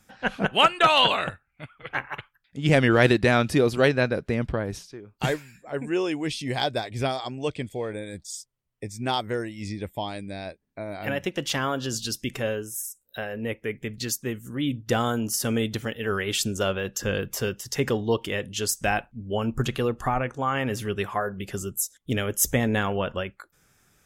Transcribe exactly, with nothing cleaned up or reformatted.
One dollar. You had me write it down too. I was writing down that damn price too. I I really wish you had that because I'm looking for it and it's it's not very easy to find that. Uh, and I think the challenge is just because uh, Nick, they, they've just they've redone so many different iterations of it to to to take a look at just that one particular product line is really hard because it's you know it's spanned now what like